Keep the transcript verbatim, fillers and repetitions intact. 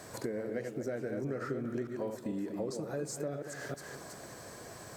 Auf der rechten Seite einen wunderschönen Blick auf die Außenalster.